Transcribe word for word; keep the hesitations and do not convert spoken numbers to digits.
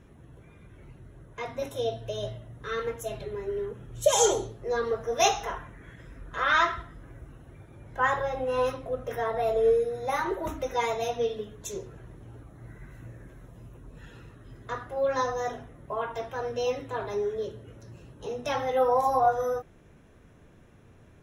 അത് കേട്ട് ആമച്ചേട്ടൻ പറഞ്ഞു, ശരി നമുക്ക് വെക്കാം. ആ പറഞ്ഞ കൂട്ടുകാരെല്ലാം കൂട്ടുകാരെ വിളിച്ചു. അപ്പോൾ അവർ ഓട്ടപ്പന്തയം തുടങ്ങി. എന്നിട്ട് അവർ